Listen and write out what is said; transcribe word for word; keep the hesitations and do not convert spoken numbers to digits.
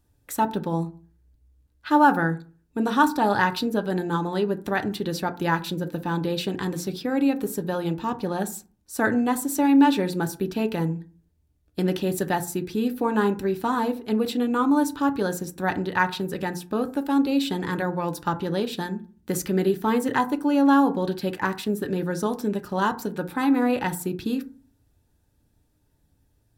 acceptable. However, when the hostile actions of an anomaly would threaten to disrupt the actions of the Foundation and the security of the civilian populace, certain necessary measures must be taken. In the case of S C P forty-nine thirty-five, in which an anomalous populace has threatened actions against both the Foundation and our world's population, this committee finds it ethically allowable to take actions that may result in the collapse of the primary S C P